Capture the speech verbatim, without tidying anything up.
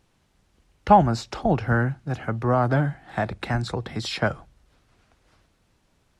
Thomas told her that her brother had cancelled his show.